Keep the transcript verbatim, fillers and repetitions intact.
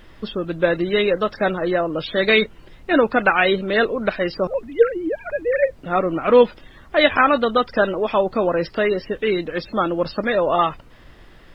usoo badbaadiyey dadkan ayaa la sheegay inuu ka dhacay meel u dhaxaysa Haarun Macruuf ay xaaladda dadkan waxa uu ka wareystay Siciid Cismaan Warsame oo ah